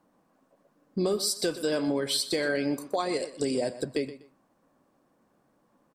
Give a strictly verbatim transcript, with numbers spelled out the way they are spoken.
Most of them were staring quietly at the big